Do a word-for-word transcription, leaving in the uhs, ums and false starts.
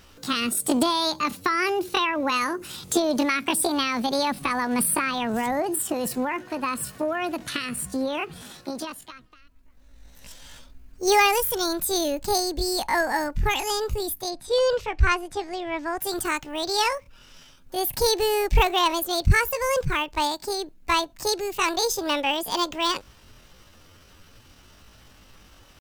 Cast today, a fond farewell to Democracy Now! Video fellow Messiah Rhodes, who's worked with us for the past year. He just got back. You are listening to K B O O Portland. Please stay tuned for Positively Revolting Talk Radio. This K B O O program is made possible in part by, a K- by K B O O Foundation members and a grant